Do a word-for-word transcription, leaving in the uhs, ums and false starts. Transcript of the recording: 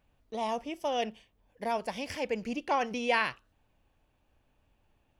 แล้วพี่เฟิร์นเราจะให้ใครเป็นพิธีกรดีอะ